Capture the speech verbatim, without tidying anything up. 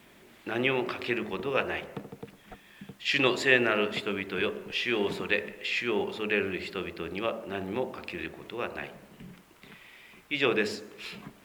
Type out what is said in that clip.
何もかけることがない。主の聖なる人々よ、主を恐れ、主を恐れる人々には何もかけることがない。以上です。